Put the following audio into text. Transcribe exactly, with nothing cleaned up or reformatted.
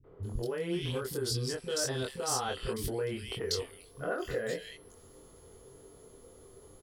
Blade versus Nissa and Assad from Blade two. Okay.